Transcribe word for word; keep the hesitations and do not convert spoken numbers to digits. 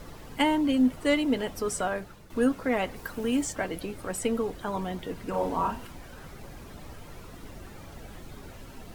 And in thirty minutes or so, we'll create a clear strategy for a single element of your life.